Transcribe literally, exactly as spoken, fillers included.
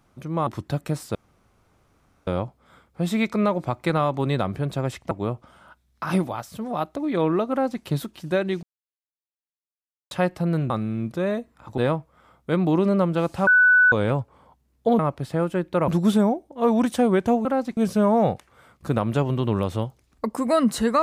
좀만 부탁했어요. 회식이 끝나고 밖에 나와보니 남편 차가 식다고요. 아이 왔으면 왔다고 연락을 하지 계속 기다리고 차에 탔는데 안 돼? 하고요. 웬 모르는 남자가 타고 거예요. 어머 앞에 세워져 있더라고. 누구세요? 아, 우리 차에 왜 타고 가지 계세요? 그 남자분도 놀라서 아, 그건 제가